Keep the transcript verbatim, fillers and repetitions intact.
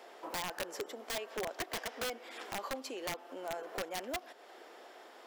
và cần sự chung tay của tất cả các bên, không chỉ là của nhà nước.